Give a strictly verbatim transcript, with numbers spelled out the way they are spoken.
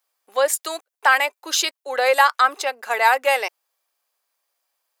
वस्तूंक ताणें कुशीक उडयला आमचें घड्याळ गेलें.